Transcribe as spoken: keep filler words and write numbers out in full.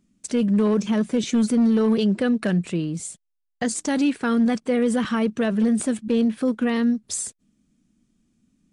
ignored health issues in low-income countries. A study found that there is a high prevalence of painful cramps,